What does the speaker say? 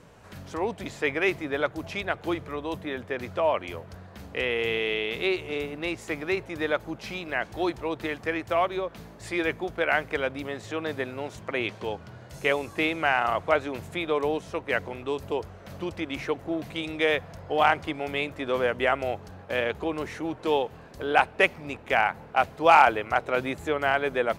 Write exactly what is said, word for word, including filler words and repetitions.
Soprattutto i segreti della cucina con i prodotti del territorio e, e, e nei segreti della cucina con i prodotti del territorio si recupera anche la dimensione del non spreco, che è un tema, quasi un filo rosso che ha condotto tutti gli show cooking o anche i momenti dove abbiamo eh, conosciuto la tecnica attuale ma tradizionale della